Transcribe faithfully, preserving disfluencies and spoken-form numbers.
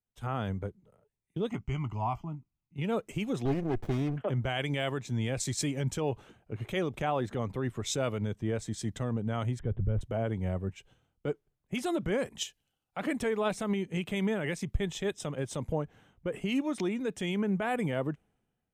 time, but you look at Ben McLaughlin. You know, he was leading the team in batting average in the S E C until uh, Caleb Calley's gone three for seven at the S E C tournament. Now he's got the best batting average, but he's on the bench. I couldn't tell you the last time he, he came in. I guess he pinch hit some at some point, but he was leading the team in batting average.